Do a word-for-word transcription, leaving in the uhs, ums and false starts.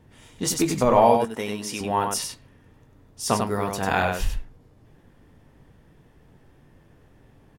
He just speaks about all the things he wants some girl to have.